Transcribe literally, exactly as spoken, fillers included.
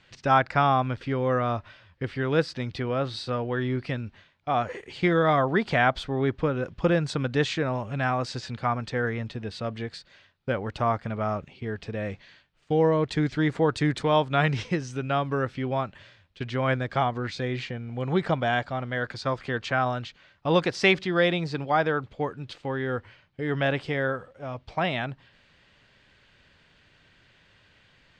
dot com if you're uh, if you're listening to us, uh, where you can uh, hear our recaps, where we put put in some additional analysis and commentary into the subjects that we're talking about here today. four oh two, three four two, one two nine oh is the number if you want to join the conversation. When we come back on America's Healthcare Challenge, I'll look at safety ratings and why they're important for your your Medicare uh, plan.